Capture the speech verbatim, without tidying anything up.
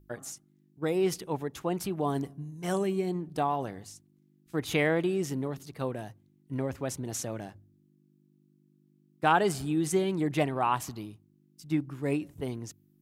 raised over twenty-one million dollars for charities in North Dakota and Northwest Minnesota. God is using your generosity to do great things